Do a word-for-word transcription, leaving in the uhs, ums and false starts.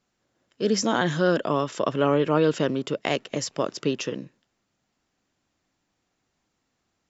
it is not unheard of for a royal family to act as sports patron